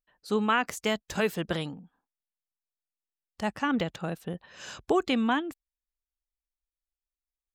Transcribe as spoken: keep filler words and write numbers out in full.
so mag's der Teufel bringen. Da kam der Teufel, bot dem Mann